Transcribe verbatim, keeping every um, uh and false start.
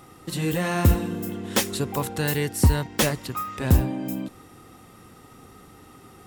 Терять, все повторится опять опять.